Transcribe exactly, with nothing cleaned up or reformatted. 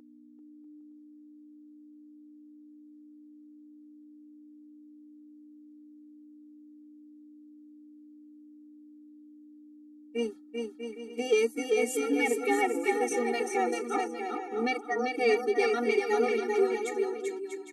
Sí, sí, sí, sí, sí, sí, es un mercado, es un mercado, un mercado que se llama mercado de